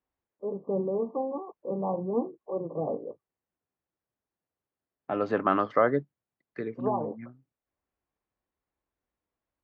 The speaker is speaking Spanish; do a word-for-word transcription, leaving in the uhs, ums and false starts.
El teléfono, el avión o el radio. A los hermanos Rugged, teléfono, Radio. avión.